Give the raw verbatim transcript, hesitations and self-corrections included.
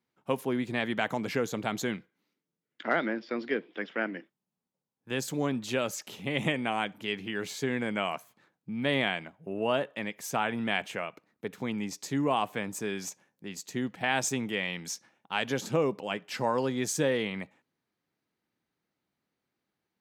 hopefully we can have you back on the show sometime soon. All right, man. Sounds good. Thanks for having me. This one just cannot get here soon enough. Man, what an exciting matchup between these two offenses, these two passing games. I just hope, like Charlie is saying,